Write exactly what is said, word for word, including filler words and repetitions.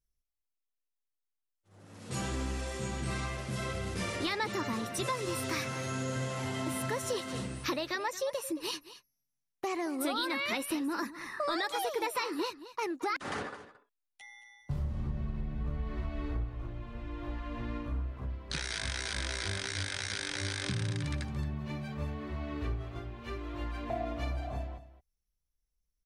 ヤマトが一番ですか。少し晴れがましいですね。次の回戦もお任せくださいね。